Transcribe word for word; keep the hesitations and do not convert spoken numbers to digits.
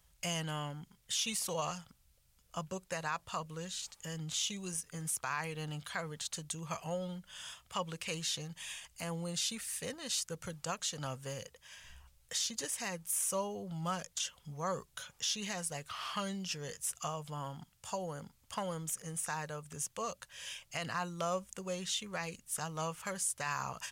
And um, she saw a book that I published, and she was inspired and encouraged to do her own publication. And when she finished the production of it, she just had so much work. She has like hundreds of um, poem poems inside of this book. And I love the way she writes. I love her style.